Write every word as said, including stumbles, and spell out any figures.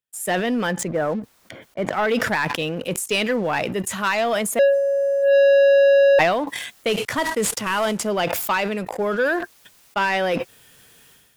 seven months ago. It's already cracking. It's standard white. The tile, instead of tile, they cut this tile into like five and a quarter by like